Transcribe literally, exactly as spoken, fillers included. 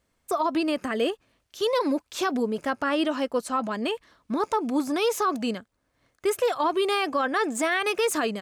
त्यस अभिनेताले किन मुख्य भूमिका पाइरहेको छ भन्ने म त बुझ्नै सक्दिनँ। त्यसले अभिनय गर्न जानेकै छैन।